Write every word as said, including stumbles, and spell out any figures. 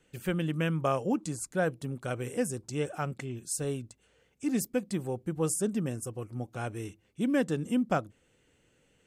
The family member who described Mugabe as a dear uncle said, irrespective of people's sentiments about Mugabe, he made an impact.